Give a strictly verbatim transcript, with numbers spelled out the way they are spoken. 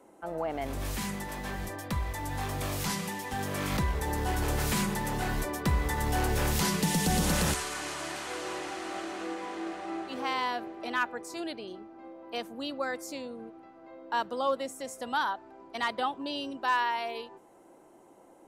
young women. We have an opportunity if we were to uh, blow this system up, and I don't mean by